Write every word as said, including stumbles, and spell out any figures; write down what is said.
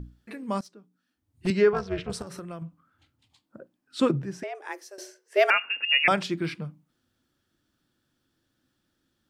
Master. He gave us Vishnu Sahasranam. So the same access, same Bhagwan Shri Krishna.